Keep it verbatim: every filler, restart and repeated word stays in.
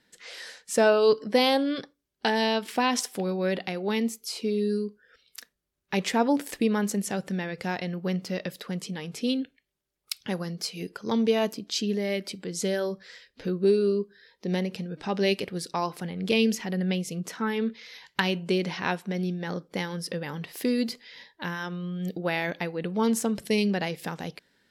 So then, uh, fast forward, I went to, I traveled three months in South America in winter of twenty nineteen. I went to Colombia, to Chile, to Brazil, Peru, Dominican Republic. It was all fun and games, had an amazing time. I did have many meltdowns around food, um, where I would want something, but I felt like